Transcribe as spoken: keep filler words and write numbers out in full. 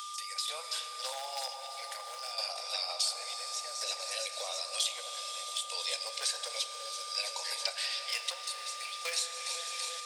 investigación no recabó la, las evidencias de la manera adecuada, no siguió la cadena de custodia, no presentó las pruebas de manera correcta y entonces el juez